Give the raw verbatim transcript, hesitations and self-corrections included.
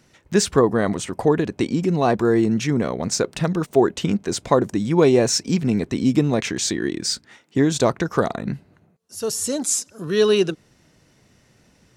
This program was recorded at the Egan Library in Juneau on September fourteenth as part of the U A S Evening at the Egan Lecture Series. Here's Doctor Krein. So since really the